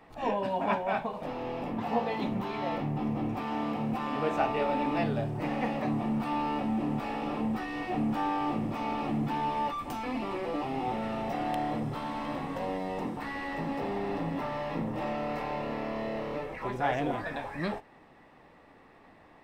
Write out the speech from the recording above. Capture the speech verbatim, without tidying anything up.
โอ้โหเขาเป็นอย่างนี้เลยบริษัทเดียวกันยังเล่นเลยคุณใส่ให้หน่อย